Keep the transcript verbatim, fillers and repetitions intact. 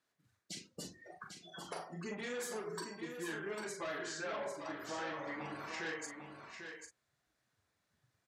You can do this with, you can do if this you're doing this by yourself. You can find unique tricks, tricks.